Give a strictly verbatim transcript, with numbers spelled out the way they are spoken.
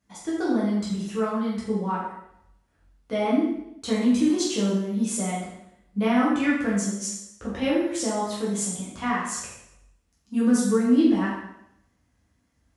of the linen to be thrown into the water. Then, turning to his children, he said, "Now, dear princes, prepare yourselves for the second task. You must bring me back